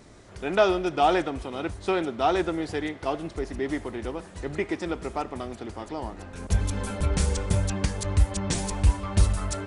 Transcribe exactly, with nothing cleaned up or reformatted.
ரெண்டாவது வந்து தாலே தம் சொன்னாரு. ஸோ இந்த தாலே தம்மையும் சரி கவுச் அண்ட் ஸ்பைசி பேபி பொட்டேட்டோவை எப்படி கிச்சனில் ப்ரிப்பேர் பண்ணாங்கன்னு சொல்லி பார்க்கலாம் வாங்க.